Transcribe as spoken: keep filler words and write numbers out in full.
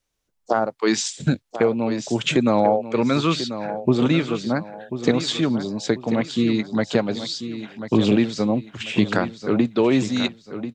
Cara, pois eu não curti não. Pelo menos os, os livros, né? Tem os filmes, eu não sei como é que como é que é, mas os, os livros eu não curti, cara. Eu li dois e